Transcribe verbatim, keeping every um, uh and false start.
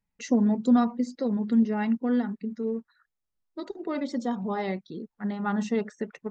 শোন, নতুন অফিস তো, নতুন জয়েন করলাম, কিন্তু নতুন পরিবেশে যা হয় আর কি, মানে মানুষের একসেপ্ট